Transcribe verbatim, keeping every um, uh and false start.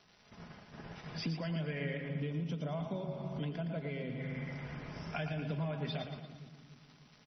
Cinco años de, de mucho trabajo, me encanta que hayan tomado este ya.